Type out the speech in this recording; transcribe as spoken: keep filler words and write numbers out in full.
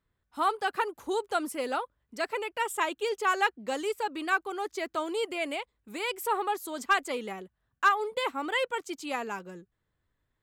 हम तखन खूब तमसयलहुँ जखन एकटा साइकिल चालक गलीसँ बिना कोनो चेतौनी देने वेगसँ हमर सोझाँ चलि आयल आ उनटे हमरहि पर चिचिआय लागल।